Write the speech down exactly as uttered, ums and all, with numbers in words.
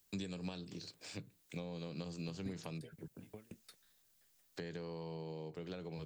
un día normal ir. No, no, no, no soy muy fan de... Pero, pero claro, como